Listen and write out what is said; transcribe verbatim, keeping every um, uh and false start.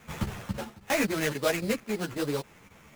How you doing, everybody? Nick DiVirgilio.